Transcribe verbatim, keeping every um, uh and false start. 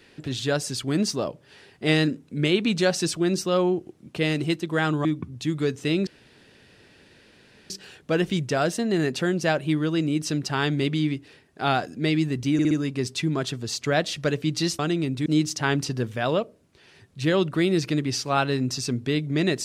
is Justice Winslow. And maybe Justice Winslow can hit the ground running, do good things. But if he doesn't, and it turns out he really needs some time, maybe uh, maybe the D-League is too much of a stretch. But if he just running and do, needs time to develop, Gerald Green is going to be slotted into some big minutes